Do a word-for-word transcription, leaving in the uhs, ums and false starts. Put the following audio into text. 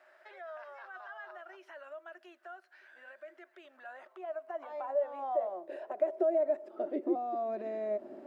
Se mataban de risa los dos Marquitos y de repente, pim, lo despiertan y el Ay, padre, no. ¿viste? Acá estoy, acá estoy. Pobre.